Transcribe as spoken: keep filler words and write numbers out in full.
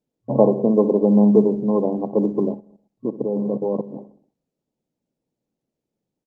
apareciendo brevemente desnuda en la película, sufrió el terror.